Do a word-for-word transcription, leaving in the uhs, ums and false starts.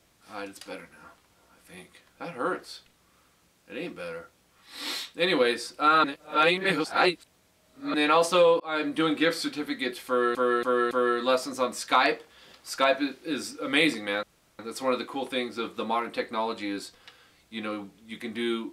Alright, it's better now, I think. That hurts. It ain't better. Anyways, um, I, and then also I'm doing gift certificates for, for, for, for lessons on Skype. Skype is, is amazing, man. That's one of the cool things of the modern technology is, you know, you can do